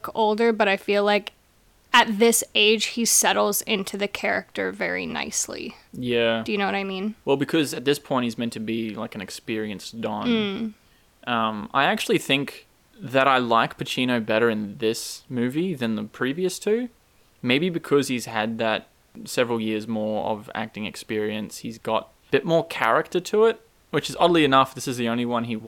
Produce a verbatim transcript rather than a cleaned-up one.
older, but I feel like at this age, he settles into the character very nicely. Yeah. Do you know what I mean? Well, because at this point, he's meant to be like an experienced Don. Mm. Um, I actually think that I like Pacino better in this movie than the previous two. Maybe because he's had that several years more of acting experience. He's got a bit more character to it, which is oddly enough, this is the only one he